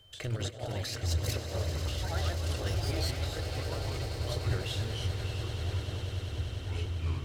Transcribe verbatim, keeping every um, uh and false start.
can result in excessive